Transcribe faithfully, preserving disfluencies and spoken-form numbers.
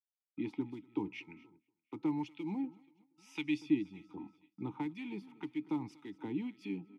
если быть точным, потому что мы с собеседником находились в капитанской каюте